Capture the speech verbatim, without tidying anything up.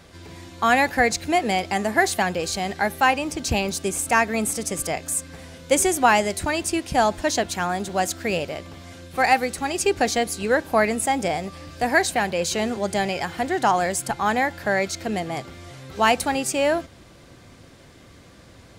Honor, Courage, Commitment and the Hirsch Foundation are fighting to change these staggering statistics. This is why the twenty-two kill push-up challenge was created. For every twenty-two push-ups you record and send in, the Hirsch Foundation will donate one hundred dollars to Honor, Courage, Commitment. Why twenty-two?